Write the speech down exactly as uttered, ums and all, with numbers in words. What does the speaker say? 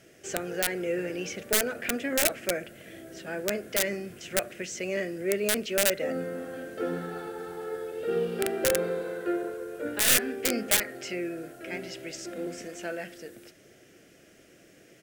songs I knew, and he said, why not come to Rockford? So I went down to Rockford singing and really enjoyed it. I haven't been back to Canterbury School since I left it.